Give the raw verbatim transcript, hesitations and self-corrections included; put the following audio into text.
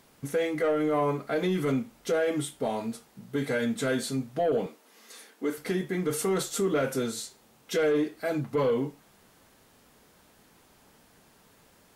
thing going on, and even James Bond became Jason Bourne, with keeping the first two letters J and Bo